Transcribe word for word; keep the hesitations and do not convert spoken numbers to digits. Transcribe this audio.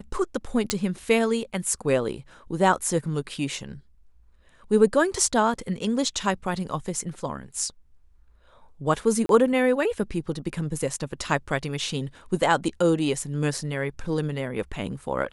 I put the point to him fairly and squarely, without circumlocution. We were going to start an English typewriting office in Florence. What was the ordinary way for people to become possessed of a typewriting machine without the odious and mercenary preliminary of paying for it?